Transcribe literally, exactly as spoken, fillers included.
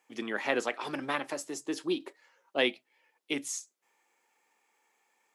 in your head is like, oh, I'm going to manifest this this week. Like it's,